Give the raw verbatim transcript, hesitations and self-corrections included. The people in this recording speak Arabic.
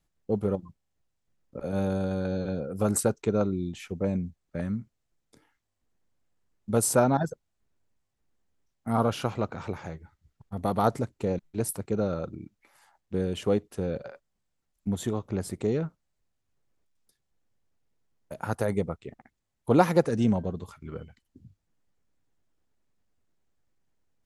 اوبرا. آه فالسات كده الشوبان، فاهم. بس انا عايز ارشح لك احلى حاجه. هبقى ابعت لك لستة كده بشويه موسيقى كلاسيكيه، هتعجبك يعني. كلها حاجات قديمه برضو، خلي بالك.